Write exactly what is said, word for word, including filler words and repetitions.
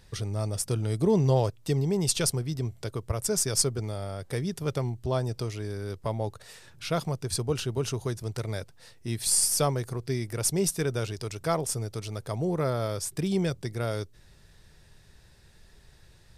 уже на настольную игру, но, тем не менее, сейчас мы видим такой процесс, и особенно ковид в этом плане тоже помог. Шахматы все больше и больше уходят в интернет. И самые крутые гроссмейстеры, даже и тот же Карлсон, и тот же Накамура, стримят, играют.